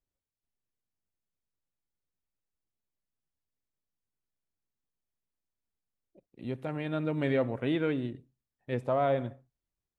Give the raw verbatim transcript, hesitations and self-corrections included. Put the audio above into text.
Yo también ando medio aburrido y estaba en,